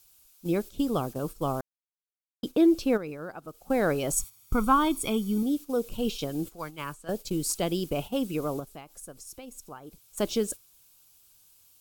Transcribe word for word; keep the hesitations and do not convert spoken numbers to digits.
near Key Largo, Florida. The interior of Aquarius provides a unique location for NASA to study behavioral effects of spaceflight, such as